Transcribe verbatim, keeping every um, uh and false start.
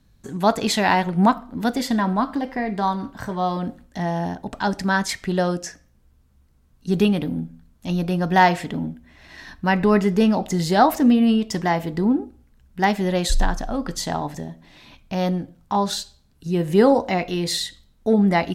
Wat is er eigenlijk mak- wat is er nou makkelijker dan gewoon uh, op automatische piloot je dingen doen en je dingen blijven doen. Maar door de dingen op dezelfde manier te blijven doen, blijven de resultaten ook hetzelfde. En als je wil er is om daar